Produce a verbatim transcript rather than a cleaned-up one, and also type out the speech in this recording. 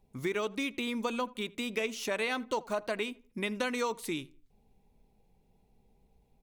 ਵਿਰੋਧੀ ਟੀਮ ਵੱਲੋਂ ਕੀਤੀ ਗਈ ਸ਼ਰੇਆਮ ਧੋਖਾਧੜੀ ਨਿੰਦਣਯੋਗ ਸੀ।